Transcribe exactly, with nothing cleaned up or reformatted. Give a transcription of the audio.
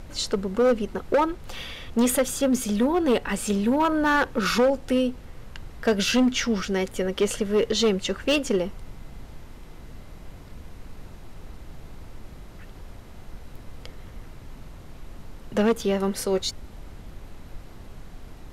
чтобы было видно. Он не совсем зеленый, а зелено-желтый, как жемчужный оттенок. Если вы жемчуг видели, давайте я вам сводч